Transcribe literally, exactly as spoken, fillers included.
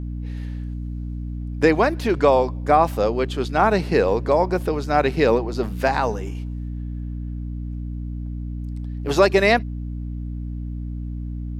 They went to Golgotha, which was not a hill. Golgotha was not a hill, it was a valley. It was like an empty